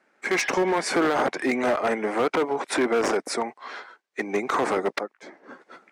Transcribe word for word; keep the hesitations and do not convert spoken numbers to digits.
Für Stromausfälle hat Inge ein Wörterbuch zur Übersetzung in den Koffer gepackt.